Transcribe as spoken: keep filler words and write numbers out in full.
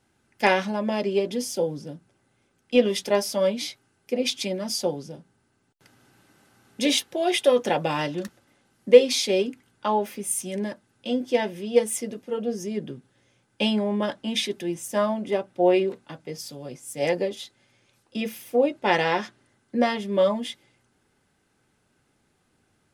Carla Maria de Souza. Ilustrações, Cristina Souza. Disposto ao trabalho, deixei a oficina em que havia sido produzido, em uma instituição de apoio a pessoas cegas, e fui parar nas mãos